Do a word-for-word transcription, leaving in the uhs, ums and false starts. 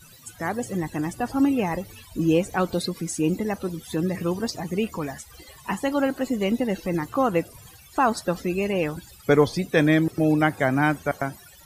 estables en la canasta familiar y es autosuficiente en la producción de rubros agrícolas, aseguró el presidente de FENACODE, Fausto Figuereo. Pero sí tenemos una canasta